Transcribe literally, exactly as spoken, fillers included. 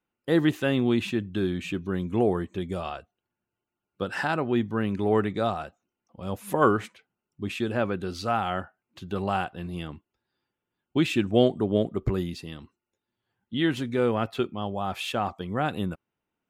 everything we should do should bring glory to God. But how do we bring glory to God? Well, first, we should have a desire to delight in Him. We should want to want to please Him. Years ago, I took my wife shopping right in the